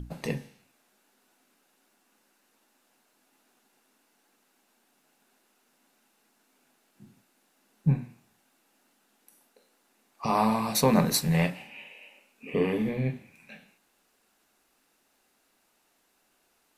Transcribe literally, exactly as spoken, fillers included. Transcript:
ってうん。ああ、そうなんですね。へえ。